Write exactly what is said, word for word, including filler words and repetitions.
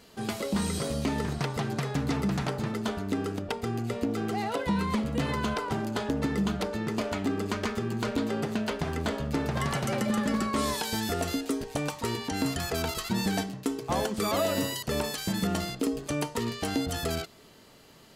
Abusador.